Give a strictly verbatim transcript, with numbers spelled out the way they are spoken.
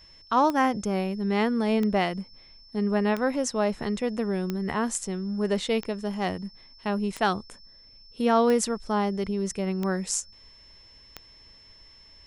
All that day the man lay in bed, and whenever his wife entered the room and asked him, with a shake of the head, how he felt, he always replied that he was getting worse.